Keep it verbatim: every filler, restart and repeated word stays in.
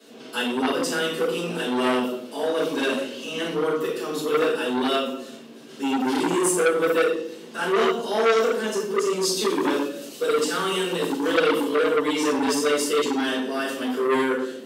I love Italian cooking. I love all of the handwork that comes with it. I love the ingredients that are with it. I love all other kinds of cuisines too, but, but Italian is really, for whatever reason, this late stage of my life, my career,